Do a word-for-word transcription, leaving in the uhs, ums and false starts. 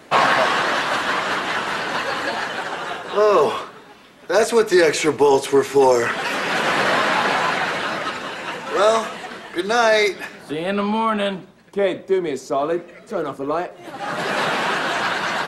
Oh, that's what the extra bolts were for. Well, good night. See you in the morning. Kid, do me a solid. Turn off the light.